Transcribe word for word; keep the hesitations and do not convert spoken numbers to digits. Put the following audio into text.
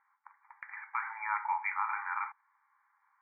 Espainiako bigarren errepublika.